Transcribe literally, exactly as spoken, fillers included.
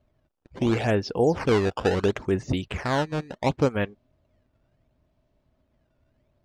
He has also recorded with the Kalman Opperman